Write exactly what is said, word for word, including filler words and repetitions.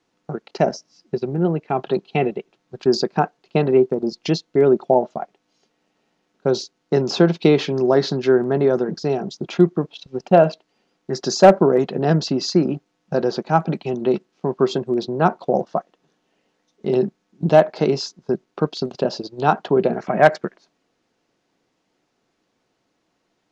or tests is a minimally competent candidate, which is a candidate that is just barely qualified. Because in certification, licensure, and many other exams, the true purpose of the test is to separate an M C C, that is a competent candidate, from a person who is not qualified. In that case, the purpose of the test is not to identify experts.